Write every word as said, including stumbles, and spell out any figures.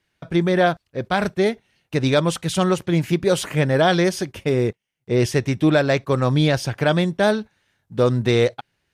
La primera parte, que digamos que son los principios generales, que eh, se titula La economía sacramental, donde